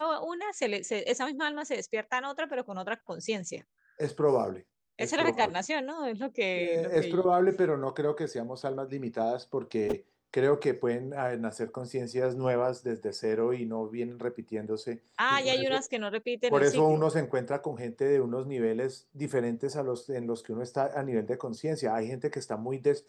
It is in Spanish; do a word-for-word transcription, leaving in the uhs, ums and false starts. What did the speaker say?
una, se le, se, esa misma alma se despierta en otra, pero con otra conciencia. Es probable. Esa es la reencarnación, ¿no? Es lo que... Eh, lo es que probable, yo... pero no creo que seamos almas limitadas porque creo que pueden eh, nacer conciencias nuevas desde cero y no vienen repitiéndose. Ah, y hay eso, unas que no repiten. Por eso ciclo. Uno se encuentra con gente de unos niveles diferentes a los en los que uno está a nivel de conciencia. Hay gente que está muy des,